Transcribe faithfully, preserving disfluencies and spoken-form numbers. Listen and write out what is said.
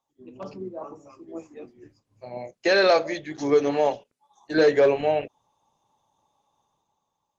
Quel est l'avis du gouvernement? Il a également